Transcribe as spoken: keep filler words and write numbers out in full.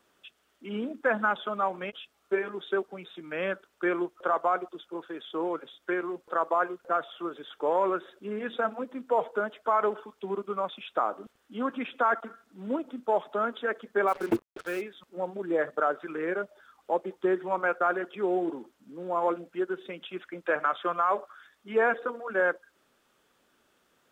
E internacionalmente, pelo seu conhecimento, pelo trabalho dos professores, pelo trabalho das suas escolas, e isso é muito importante para o futuro do nosso Estado. E o destaque muito importante é que, pela primeira vez, uma mulher brasileira obteve uma medalha de ouro numa Olimpíada Científica Internacional, e essa mulher